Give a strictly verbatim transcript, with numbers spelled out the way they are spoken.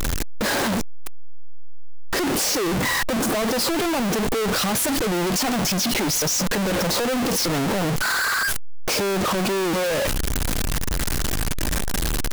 그치. 나도 소리만 듣고 갔을 때 여기 차가 뒤집혀 있었어. 근데 더 소름 끼치는 건 그 거기 이제